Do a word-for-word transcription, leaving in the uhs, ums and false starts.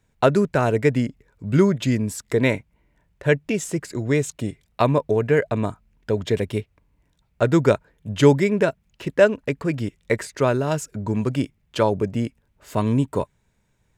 ꯑꯗꯨ ꯇꯥꯔꯒꯗꯤ blue ꯖꯤꯟꯁꯀꯅꯦ thirty six ꯋꯦꯁꯀꯤ ꯑꯃ ꯑꯣꯔꯗꯔ ꯑꯃ ꯇꯧꯖꯔꯒꯦ ꯑꯗꯨꯒ ꯖꯣꯒꯤꯡꯗ ꯈꯤꯇꯪ ꯑꯩꯈꯣꯏꯒꯤ ꯑꯦꯛꯁꯇ꯭ꯔꯥ ꯂꯥꯔꯖꯒꯨꯝꯕꯒꯤ ꯆꯥꯎꯕꯗꯤ ꯐꯪꯅꯤꯀꯣ꯫